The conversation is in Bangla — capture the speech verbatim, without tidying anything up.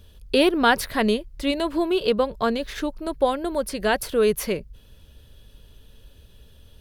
এর মাঝখানে তৃণভূমি এবং অনেক শুকনো পর্ণমোচী গাছ রয়েছে।